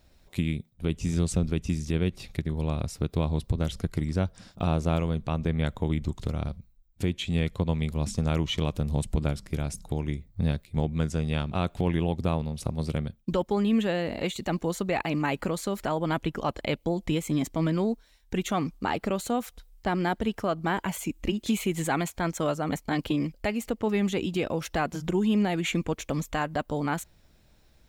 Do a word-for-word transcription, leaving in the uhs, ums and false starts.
dvetisícosem dvetisícdeväť, kedy bola svetová hospodárska kríza a zároveň pandémia covidu, ktorá väčšine ekonomík vlastne narušila ten hospodársky rast kvôli nejakým obmedzeniam a kvôli lockdownom samozrejme. Doplním, že ešte tam pôsobia aj Microsoft alebo napríklad Apple, tie si nespomenul, pričom Microsoft tam napríklad má asi tritisíc zamestnancov a zamestnankyň. Takisto poviem, že ide o štát s druhým najvyšším počtom startupov na